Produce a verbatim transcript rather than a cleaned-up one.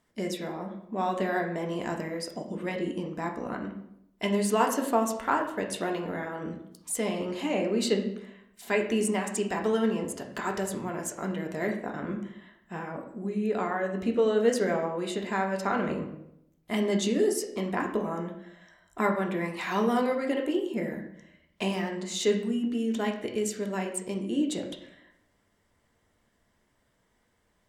Israel, while there are many others already in Babylon. And there's lots of false prophets running around saying, hey, we should fight these nasty Babylonians. God doesn't want us under their thumb. Uh, we are the people of Israel. We should have autonomy. And the Jews in Babylon are wondering, how long are we going to be here? And should we be like the Israelites in Egypt?